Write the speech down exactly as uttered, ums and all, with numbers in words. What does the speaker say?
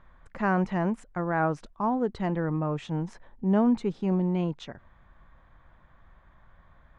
contents aroused all the tender emotions known to human nature.